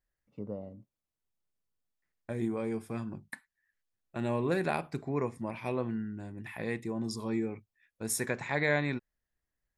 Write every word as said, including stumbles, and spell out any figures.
كده يعني. ايوه ايوه فاهمك. انا والله لعبت كورة في مرحلة من من حياتي وانا صغير، بس كانت حاجة يعني